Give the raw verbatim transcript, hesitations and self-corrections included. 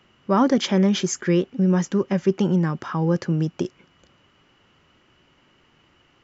While the challenge is great, we must do everything in our power to meet it.